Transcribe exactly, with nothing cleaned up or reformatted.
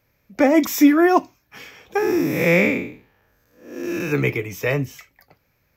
Bag cereal? Doesn't make any sense.